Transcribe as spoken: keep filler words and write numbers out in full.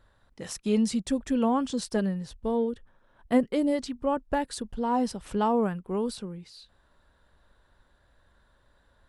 The skins he took to Launceston in his boat, and in it he brought back supplies of flour and groceries.